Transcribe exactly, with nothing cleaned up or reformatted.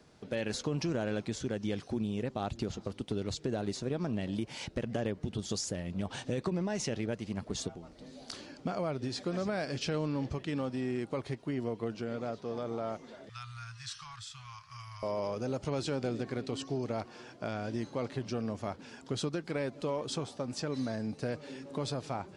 per scongiurare la chiusura di alcuni reparti o soprattutto dell'ospedale di Soveria Mannelli per dare appunto sostegno. Eh, come mai si è arrivati fino a questo punto? Ma guardi, secondo me c'è un, un pochino di qualche equivoco generato dalla, dal discorso uh, dell'approvazione del decreto Scura uh, di qualche giorno fa. Questo decreto sostanzialmente cosa fa?